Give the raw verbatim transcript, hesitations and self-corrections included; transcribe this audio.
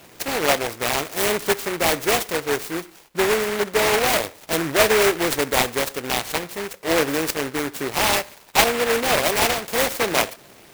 levels down and fix some digestive issues, the ringing would go away. And whether it was the digestive malfunctions or the insulin being too high, I don't really know, and I don't care so much.